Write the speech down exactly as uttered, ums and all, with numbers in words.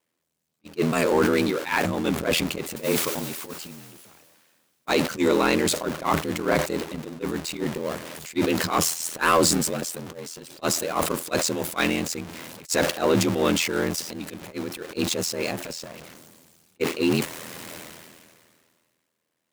Begin by ordering your at-home impression kit today for only fourteen ninety-five. Bite Clear aligners are doctor-directed and delivered to your door. The treatment costs thousands less than braces. Plus, they offer flexible financing, accept eligible insurance, and you can pay with your H S A F S A. Get eighty